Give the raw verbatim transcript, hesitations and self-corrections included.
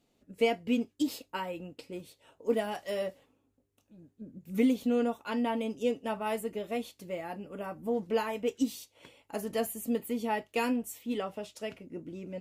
wer bin ich eigentlich? Oder äh, will ich nur noch anderen in irgendeiner Weise gerecht werden? Oder wo bleibe ich? Also das ist mit Sicherheit ganz viel auf der Strecke geblieben